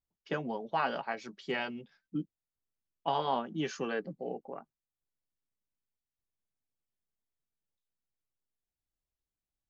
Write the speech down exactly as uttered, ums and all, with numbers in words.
偏文化的还是偏哦艺术类的博物馆？